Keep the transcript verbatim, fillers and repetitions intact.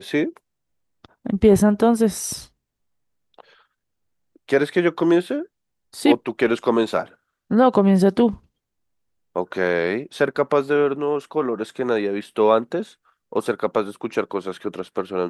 Sí, Empieza entonces. ¿quieres que yo comience o Sí, tú quieres comenzar? no, comienza tú. Ok, ser capaz de ver nuevos colores que nadie ha visto antes o ser capaz de escuchar cosas que otras personas